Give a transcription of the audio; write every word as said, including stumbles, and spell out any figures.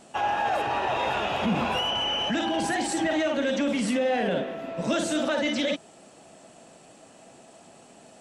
Le Conseil supérieur de l'audiovisuel recevra des directives